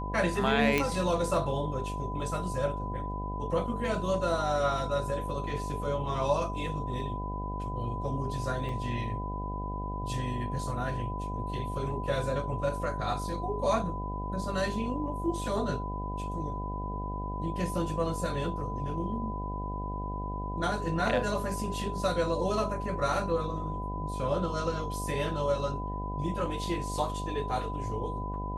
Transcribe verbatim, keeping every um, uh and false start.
Cara, eles deveriam Mas... fazer logo essa bomba, tipo, começar do zero, tá vendo? O próprio criador da, da série falou que esse foi o maior erro dele, tipo, como designer de, de personagem, tipo, que, foi um, que a série é um completo fracasso. E eu concordo, o personagem não funciona, tipo, em questão de balanceamento, ainda não... Nada, nada é. dela faz sentido, sabe? Ela, ou ela tá quebrada, ou ela não funciona, ou ela é obscena, ou ela literalmente é soft deletada do jogo.